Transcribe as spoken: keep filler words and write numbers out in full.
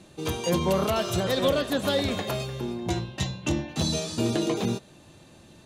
Emborracha. El borracho está ahí.